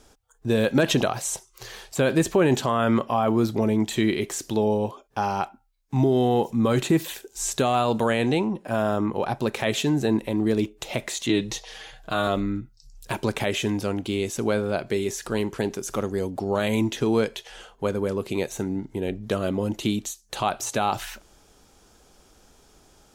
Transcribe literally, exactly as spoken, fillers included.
the merchandise. So at this point in time, I was wanting to explore uh, more motif style branding um, or applications and, and really textured um, applications on gear. So whether that be a screen print that's got a real grain to it, whether we're looking at some, you know, Diamante type stuff.